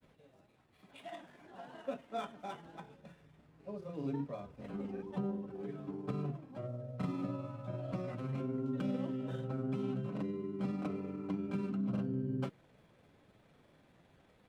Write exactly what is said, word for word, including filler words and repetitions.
That was a little improv thing we did.